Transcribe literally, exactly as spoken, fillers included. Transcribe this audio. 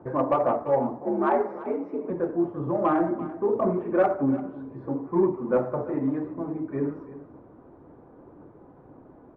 uma plataforma com mais de cento e cinquenta cursos online e totalmente gratuitos, que são fruto das parcerias com as empresas